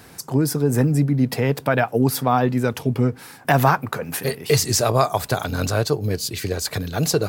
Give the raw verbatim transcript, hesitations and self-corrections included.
größere Sensibilität bei der Auswahl dieser Truppe erwarten können, finde ich. Es ist aber auf der anderen Seite, um jetzt, ich will jetzt keine Lanze